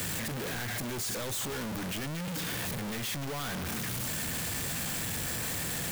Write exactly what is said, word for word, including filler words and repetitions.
and to activists elsewhere in Virginia and nationwide.